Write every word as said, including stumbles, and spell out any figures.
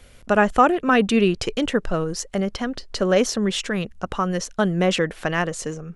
but I thought it my duty to interpose and attempt to lay some restraint upon this unmeasured fanaticism.